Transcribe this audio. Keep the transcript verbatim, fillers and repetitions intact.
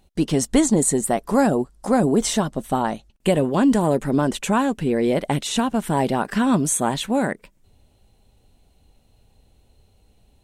Because businesses that grow, grow with Shopify. Get a one dollar per month trial period at shopify.com slash work.